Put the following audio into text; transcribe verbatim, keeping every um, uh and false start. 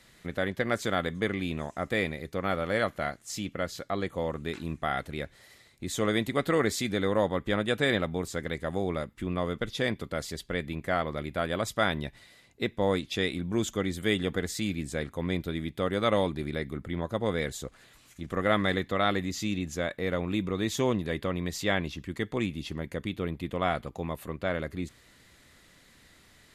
Monetario internazionale, Berlino, Atene è tornata alla realtà, Tsipras alle corde in patria. Il Sole ventiquattro Ore, sì dell'Europa al piano di Atene, la borsa greca vola più nove per cento, tassi e spread in calo dall'Italia alla Spagna. E poi c'è il brusco risveglio per Syriza, il commento di Vittorio D'Aroldi, vi leggo il primo capoverso. Il programma elettorale di Syriza era un libro dei sogni, dai toni messianici più che politici, ma il capitolo intitolato Come affrontare la crisi